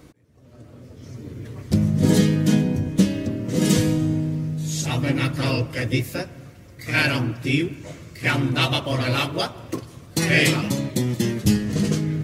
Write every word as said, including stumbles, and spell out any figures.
¿Saben aquel que dice que era un tío que andaba por el agua? Hey.